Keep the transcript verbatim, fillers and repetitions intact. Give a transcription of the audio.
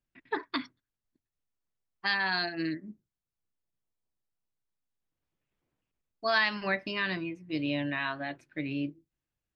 Um, well, I'm working on a music video now. That's pretty